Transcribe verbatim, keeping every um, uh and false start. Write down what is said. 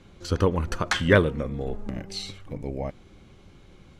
because I don't want to touch yellow no more. Right, got the white.